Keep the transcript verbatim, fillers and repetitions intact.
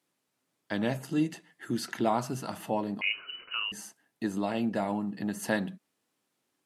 An athlete whose glasses are falling off his face is lying down in a sandpit.